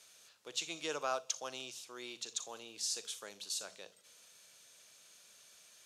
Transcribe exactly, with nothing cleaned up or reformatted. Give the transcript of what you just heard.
but you can get about twenty-three to twenty-six frames a second.